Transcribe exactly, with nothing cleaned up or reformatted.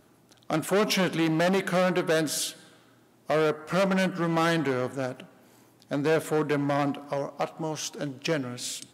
Unfortunately, many current events are a permanent reminder of that, and therefore demand our utmost and generous